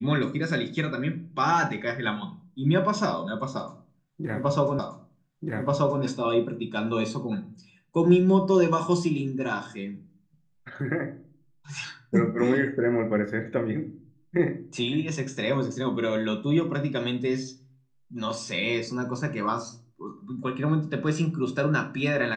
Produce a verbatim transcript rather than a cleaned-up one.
Simón, lo giras a la izquierda también, pa, te caes de la moto. Y me ha pasado, me ha pasado. Me ha Ya, pasado con, me ha ya. pasado cuando estaba ahí practicando eso con, con mi moto de bajo cilindraje. Pero, pero muy extremo al parecer también. Sí, es extremo, es extremo, pero lo tuyo prácticamente es, no sé, es una cosa que vas, en cualquier momento te puedes incrustar una piedra en la